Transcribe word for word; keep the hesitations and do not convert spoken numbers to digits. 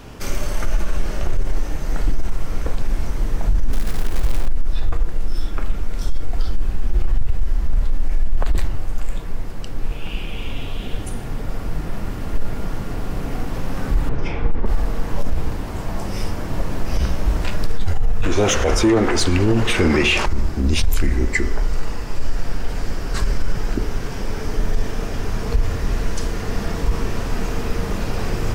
Dieser Spaziergang ist nur für mich, nicht für YouTube.